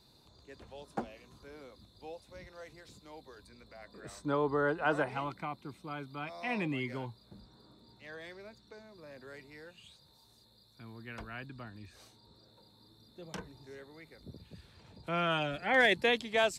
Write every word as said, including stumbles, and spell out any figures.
Get the Volkswagen. Boom. Volkswagen right here. Snowbirds in the background. Snowbird as right a helicopter flies by oh, and an eagle. God. Air ambulance. Boom. Land right here. And we'll get a ride to Barney's. The Barney's. Do it every weekend. Uh, all right. Thank you guys.